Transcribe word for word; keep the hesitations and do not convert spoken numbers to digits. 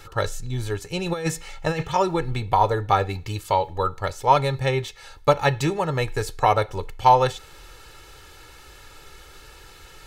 WordPress users anyways, and they probably wouldn't be bothered by the default WordPress login page, but I do want to make this product look polished.